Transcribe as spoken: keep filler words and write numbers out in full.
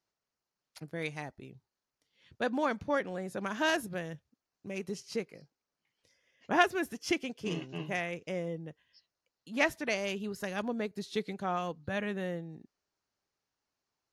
I'm very happy. But more importantly, so my husband made this chicken. My husband's the chicken king, okay? And yesterday he was like, I'm gonna make this chicken called Better Than